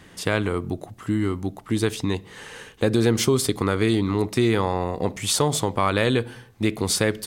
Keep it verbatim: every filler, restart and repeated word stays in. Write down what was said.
beaucoup plus, beaucoup plus affiné. La deuxième chose, c'est qu'on avait une montée en, en puissance en parallèle des concepts